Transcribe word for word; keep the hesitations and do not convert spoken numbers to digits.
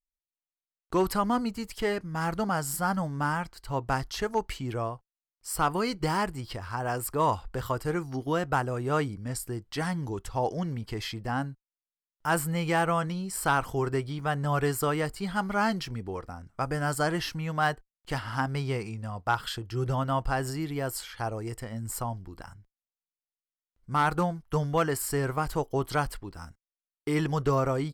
گوتاما میدید که مردم از زن و مرد تا بچه و پیرا سوای دردی که هر از گاه به خاطر وقوع بلایایی مثل جنگ و طاعون میکشیدن، از نگرانی، سرخوردگی و نارضایتی هم رنج میبردن و به نظرش میومد که همه اینا بخش جداناپذیری از شرایط انسان بودن. مردم دنبال ثروت و قدرت بودن. علم و دارایی